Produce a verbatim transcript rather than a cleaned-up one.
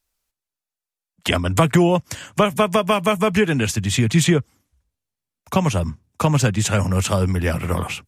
Jamen, hvad gjorde? Hvad, hvad, hvad, hvad, hvad, hvad bliver det næste, de siger? De siger, kom og sammen. Kom og tag de tre hundrede og tredive milliarder dollars.